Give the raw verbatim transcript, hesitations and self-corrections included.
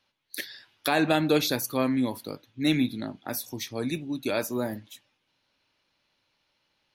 قلبم داشت از کار می افتاد. نمی دونم از خوشحالی بود یا از رنج.